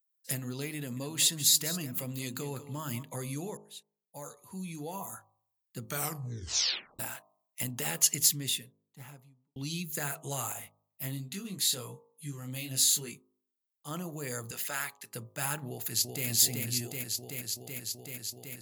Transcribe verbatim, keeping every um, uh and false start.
and related emotions stemming from the egoic mind are yours, are who you are. The boundaries that, and that's its mission, to have you believe that lie, and in doing so, you remain asleep, unaware of the fact that the bad wolf is dancing you.